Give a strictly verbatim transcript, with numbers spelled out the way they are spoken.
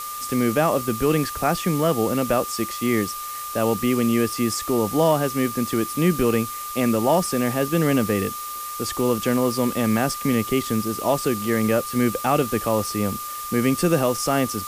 to move out of the building's classroom level in about six years. That will be when U S C's School of Law has moved into its new building and the Law Center has been renovated. The School of Journalism and Mass Communications is also gearing up to move out of the Coliseum, moving to the Health Sciences